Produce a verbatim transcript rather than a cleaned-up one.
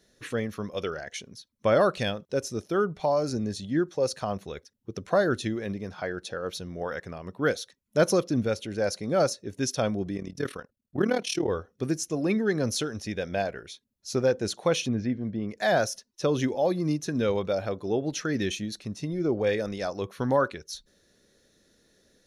refrain from other actions. By our count, that's the third pause in this year-plus conflict, with the prior two ending in higher tariffs and more economic risk. That's left investors asking us if this time will be any different. We're not sure, but it's the lingering uncertainty that matters. So that this question is even being asked tells you all you need to know about how global trade issues continue to weigh on the outlook for markets.